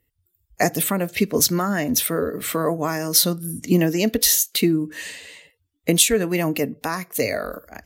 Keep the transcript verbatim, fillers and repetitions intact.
at the front of people's minds for, for a while. So, you know, the impetus to ensure that we don't get back there